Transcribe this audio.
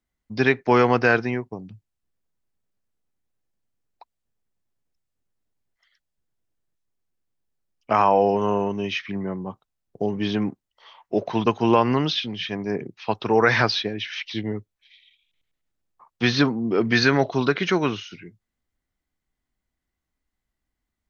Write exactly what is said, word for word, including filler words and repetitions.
Direkt boyama derdin yok onda. Aa onu, onu hiç bilmiyorum bak. O bizim okulda kullandığımız için şimdi fatura oraya yaz yani hiçbir fikrim yok. Bizim bizim okuldaki çok uzun sürüyor.